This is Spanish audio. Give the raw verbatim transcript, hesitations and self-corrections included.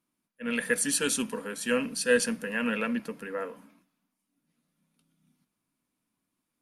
En el ejercicio de su profesión se ha desempeñado en el ámbito privado.